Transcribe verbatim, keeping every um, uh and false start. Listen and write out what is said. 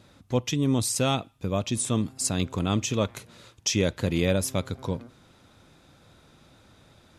Počinjemo sa pevačicom Sanjko Namčilak, čija karijera svakako